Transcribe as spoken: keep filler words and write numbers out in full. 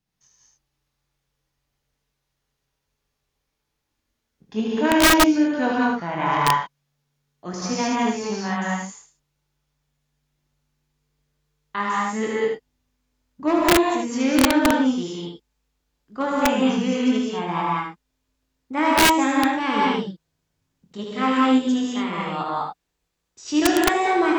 議会事務局からお知らせします。明日ごがつじゅうごにちごぜんじゅうじからだいさんかい議会理事会を白笹町